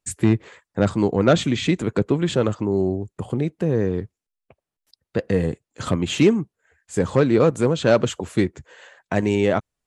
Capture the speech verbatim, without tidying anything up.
אנחנו עונה שלישית, וכתוב לי שאנחנו תוכנית חמישים, זה יכול להיות, זה מה שהיה בשקופית. אני